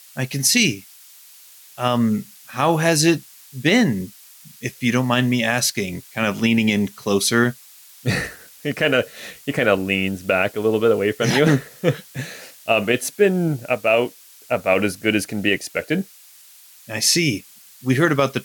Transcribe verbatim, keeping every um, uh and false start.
I can see. Um, how has it been, if you don't mind me asking? Kind of leaning in closer. he kind of he kind of leans back a little bit away from you. um, it's been about about as good as can be expected. I see. We heard about the